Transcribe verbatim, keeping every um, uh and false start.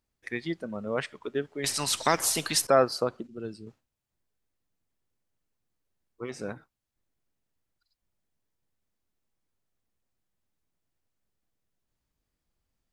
Acredita, mano? Eu acho que eu devo conhecer uns quatro, cinco estados só aqui do Brasil. Pois é.